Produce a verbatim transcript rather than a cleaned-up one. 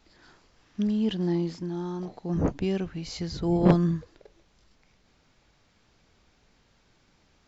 Мир наизнанку, первый сезон.